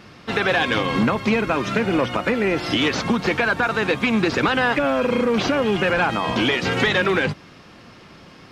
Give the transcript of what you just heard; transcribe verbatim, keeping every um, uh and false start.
De verano. No pierda usted los papeles y escuche cada tarde de fin de semana Carrusel de Verano. Le esperan unas